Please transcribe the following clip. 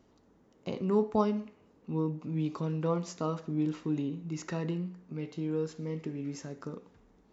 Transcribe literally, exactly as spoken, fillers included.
at no point will we condone staff wilfully discarding materials meant to be recycled